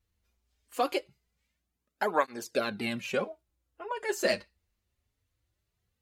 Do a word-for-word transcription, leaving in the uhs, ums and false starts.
fuck it. I run this goddamn show. And like I said,